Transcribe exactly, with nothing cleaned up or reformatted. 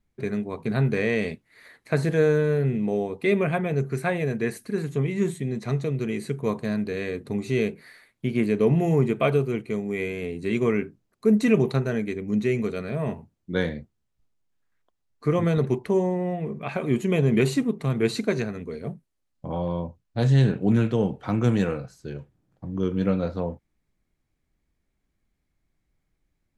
되는 것 같긴 한데, 사실은 뭐 게임을 하면은 그 사이에는 내 스트레스를 좀 잊을 수 있는 장점들이 있을 것 같긴 한데, 동시에 이게 이제 너무 이제 빠져들 경우에 이제 이걸 끊지를 못한다는 게 이제 문제인 거잖아요. 네. 그러면은 보통 하- 요즘에는 몇 시부터 한 몇 시까지 하는 거예요? 어, 사실 오늘도 방금 일어났어요. 방금 일어나서